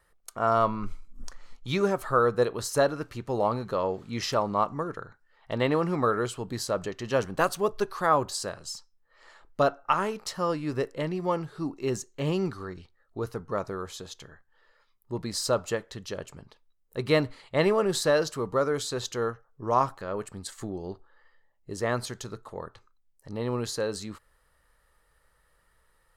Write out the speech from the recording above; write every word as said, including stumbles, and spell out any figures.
Um, you have heard that it was said of the people long ago, you shall not murder, and anyone who murders will be subject to judgment. That's what the crowd says. But I tell you that anyone who is angry with a brother or sister will be subject to judgment. Again, anyone who says to a brother or sister, raka, which means fool, is answered to the court. And anyone who says, you